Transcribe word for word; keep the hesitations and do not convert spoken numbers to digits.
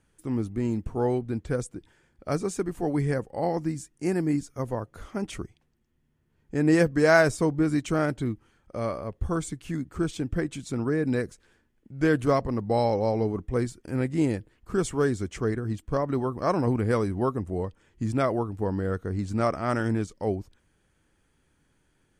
system is being probed and tested. As I said before, we have all these enemies of our country. And the F B I is so busy trying to uh, persecute Christian patriots and rednecks, they're dropping the ball all over the place. And again, Chris Wray's a traitor. He's probably working. I don't know who the hell he's working for. He's not working for America. He's not honoring his oath.